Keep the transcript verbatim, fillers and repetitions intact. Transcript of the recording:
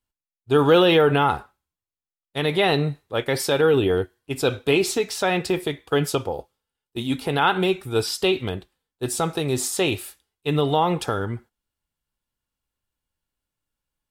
There really are not. And again, like I said earlier, it's a basic scientific principle that you cannot make the statement that something is safe in the long term